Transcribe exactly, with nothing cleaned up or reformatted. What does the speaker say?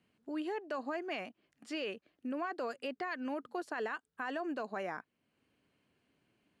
ᱩᱭᱦᱟᱹᱨ ᱫᱚᱦᱚᱭ ᱢᱮ ᱡᱮ ᱱᱚᱣᱟ ᱫᱚ ᱮᱴᱟᱜ ᱱᱳᱴ ᱠᱚ ᱥᱟᱞᱟᱜ ᱟᱞᱚᱢ ᱫᱚᱦᱚᱭᱟ ᱾